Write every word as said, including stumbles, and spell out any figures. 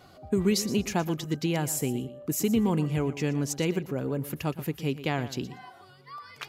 who recently travelled to the D R C with Sydney Morning Herald journalist David Rowe and photographer Kate Garrity.